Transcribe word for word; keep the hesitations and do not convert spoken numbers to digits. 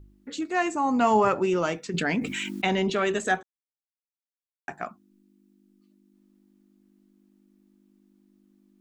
You guys all know what we like to drink and enjoy this episode. Echo.